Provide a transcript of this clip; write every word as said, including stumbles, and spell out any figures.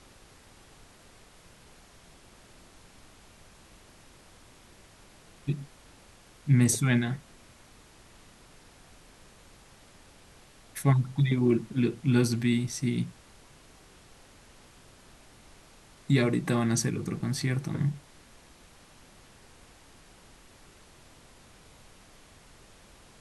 Me suena. Funk Tribu, lo- los vi, sí. Y ahorita van a hacer otro concierto, ¿no?